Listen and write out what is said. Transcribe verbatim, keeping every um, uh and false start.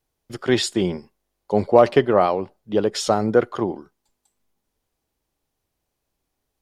Christine, con qualche growl di Alexander Krull.